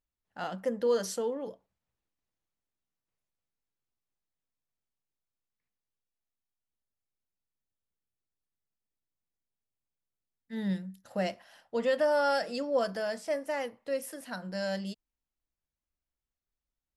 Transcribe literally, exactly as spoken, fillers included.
呃更多的收入。嗯，会，我觉得以我的现在对市场的理。